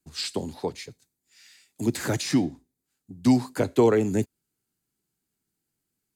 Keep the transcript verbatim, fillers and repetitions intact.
что он хочет. Он говорит, хочу дух, который на